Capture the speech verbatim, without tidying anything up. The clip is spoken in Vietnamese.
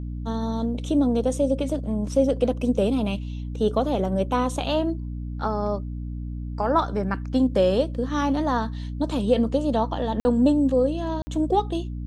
Ờ, khi mà người ta xây dựng cái dựng xây dựng cái đập kinh tế này này, thì có thể là người ta sẽ, ờ, có lợi về mặt kinh tế. Thứ hai nữa là nó thể hiện một cái gì đó, gọi là, đồng minh với, ơ, Trung Quốc đi.